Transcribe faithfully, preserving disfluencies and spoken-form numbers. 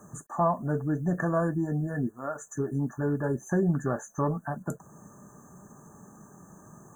has partnered with Nickelodeon Universe to include a themed restaurant at the